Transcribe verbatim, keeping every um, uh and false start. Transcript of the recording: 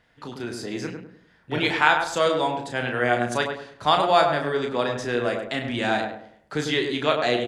to the season. When you have so long to turn it around, it's like kind of why I've never really got into like N B A, because you you got eighty